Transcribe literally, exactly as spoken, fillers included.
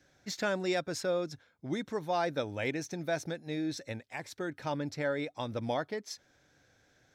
These timely episodes, we provide the latest investment news and expert commentary on the markets,